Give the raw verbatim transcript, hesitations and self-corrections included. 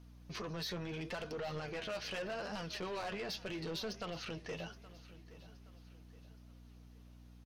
Informació militar durant la Guerra Freda en féu àrees perilloses de la frontera.